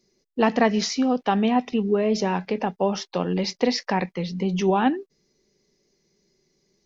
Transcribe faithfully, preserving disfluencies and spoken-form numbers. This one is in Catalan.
La tradició també atribueix a aquest apòstol les tres cartes de Joan.